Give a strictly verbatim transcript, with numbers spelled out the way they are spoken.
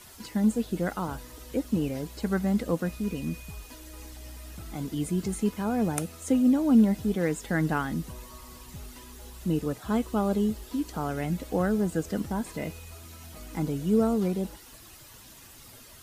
turns the heater off, if needed, to prevent overheating. An easy-to-see power light so you know when your heater is turned on. Made with high-quality, heat-tolerant, or resistant plastic, and a U L rated